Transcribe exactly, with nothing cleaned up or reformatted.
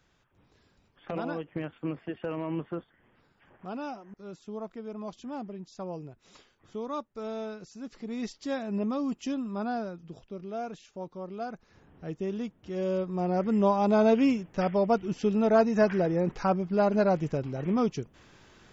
Assalomu alaykum, yaxshimisiz, salomatmisiz? Mana So'robga bermoqchiman birinchi savolni. So'rob, sizni fikringizcha nima uchun mana doktorlar, shifokorlar aytaylik, mana bu noan'anaviy tabobat usulini rad etadilar, ya'ni tabiblarni rad etadilar? Nima uchun?